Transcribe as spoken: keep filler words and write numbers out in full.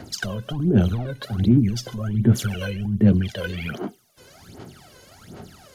Das Datum erinnert an die erstmalige Verleihung der Medaille.